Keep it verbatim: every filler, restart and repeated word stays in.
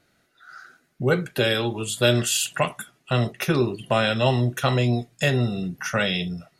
Webdale was then struck and killed by an oncoming N train.